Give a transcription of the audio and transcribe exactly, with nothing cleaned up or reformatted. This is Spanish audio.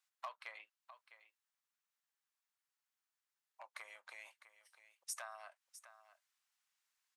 Ok, ok. Ok, ok, ok, ok. Está, está,